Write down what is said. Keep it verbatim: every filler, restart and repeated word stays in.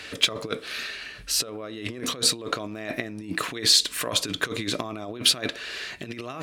chocolate. So uh, yeah, you can get a closer look on that and the Quest frosted cookies on our website. And the last